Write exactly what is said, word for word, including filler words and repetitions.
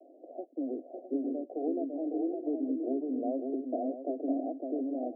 hoffentlich wegen der Corona-Pandemie wurden die großen Leistungsveranstaltungen abgesagt.